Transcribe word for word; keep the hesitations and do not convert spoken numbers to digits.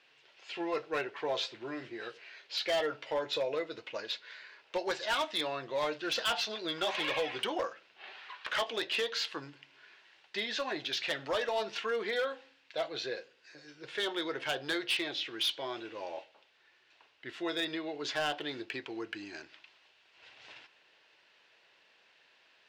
threw it right across the room here, scattered parts all over the place. But without the on guard, there's absolutely nothing to hold the door. A couple of kicks from Diesel, and he just came right on through here. That was it. The family would have had no chance to respond at all. Before they knew what was happening, the people would be in.